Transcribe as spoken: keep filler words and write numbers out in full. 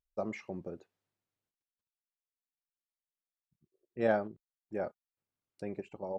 zusammenschrumpelt. Ja, ja, denke ich doch auch.